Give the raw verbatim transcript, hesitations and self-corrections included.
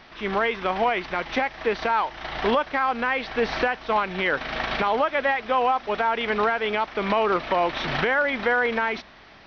Him raise the hoist. Now check this out. Look how nice this sets on here. Now look at that go up without even revving up the motor, folks. Very, very nice.